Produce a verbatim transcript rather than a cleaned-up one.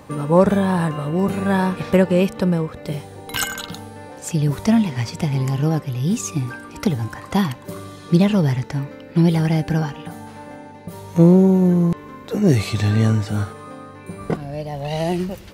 Albaborra, albaburra. Espero que esto me guste. Si le gustaron las galletas de algarroba que le hice, esto le va a encantar. Mira Roberto, no ve la hora de probarlo. Mm, ¿Dónde dejé la alianza? A ver, a ver...